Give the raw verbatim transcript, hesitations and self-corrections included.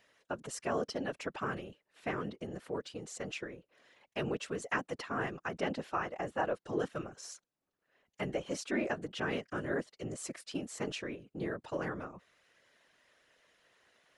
of the skeleton of Trapani found in the fourteenth century, and which was at the time identified as that of Polyphemus, and the history of the giant unearthed in the sixteenth century near Palermo.